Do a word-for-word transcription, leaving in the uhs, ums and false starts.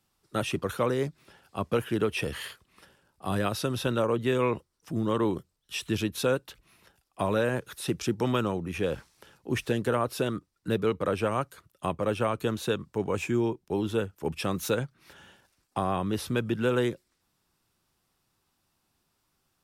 naši prchali a prchli do Čech. A já jsem se narodil v únoru čtyřicet, ale chci připomenout, že už tenkrát jsem nebyl Pražák a Pražákem se považuji pouze v občance a my jsme bydleli